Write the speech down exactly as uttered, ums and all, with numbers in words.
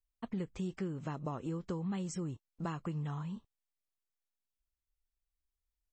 áp lực thi cử và bỏ yếu tố may rủi, bà Quỳnh nói.